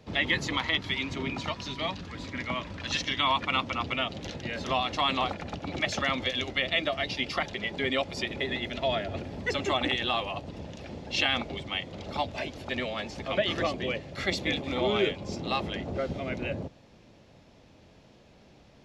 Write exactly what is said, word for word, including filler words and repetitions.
It gets in my head for into wind stops as well. It's just going to go up. It's just going to go up and up and up and up. Yeah. So like I try and like mess around with it a little bit, end up actually trapping it, doing the opposite and hitting it even higher. So I'm trying to hit it lower. Shambles, mate. Can't wait for the new irons to come. I bet you crispy, can't, boy. Crispy yeah, little new irons. Lovely. Go, come over there.